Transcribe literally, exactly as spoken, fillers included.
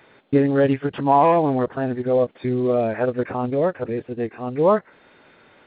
getting ready for tomorrow, and we're planning to go up to uh, Head of the Condor, Cabeza de Condor,